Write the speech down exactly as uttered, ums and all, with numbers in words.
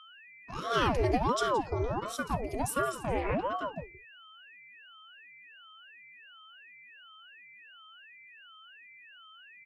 Yardım edebilecek onu. İşte tabii ki de sensin.